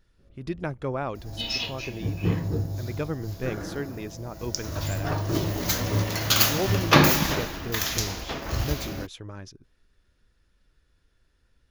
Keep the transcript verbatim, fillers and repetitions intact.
He did not go out until six o'clock in the evening, and the government bank certainly is not open at that hour. The old woman tried to get Bill changed, mentioned her surmises.